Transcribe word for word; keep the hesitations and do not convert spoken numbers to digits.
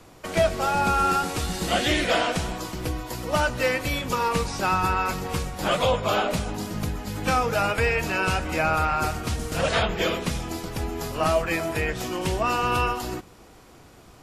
Què fa? La lliga. La tenim al sac. La copa. Caurà ben aviat. La Champions. L'haurem de suar.